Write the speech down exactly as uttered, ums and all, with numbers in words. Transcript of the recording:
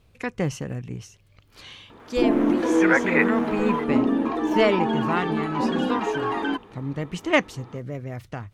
δεκατέσσερα δις. Και επίσης η Ευρώπη είπε, θέλετε δάνεια να σας δώσω, θα μου τα επιστρέψετε βέβαια αυτά.